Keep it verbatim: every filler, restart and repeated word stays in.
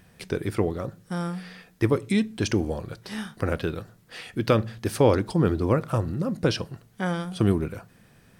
i frågan. Ja. Det var ytterst ovanligt ja. på den här tiden. Utan det förekommer, men då var det en annan person ja. som gjorde det.